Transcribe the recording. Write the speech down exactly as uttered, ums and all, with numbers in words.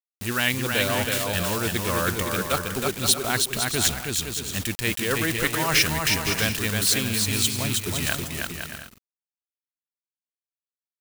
He rang the bell and ordered the guard to conduct the witness back to prison and to take every precaution to prevent him seeing his wife again.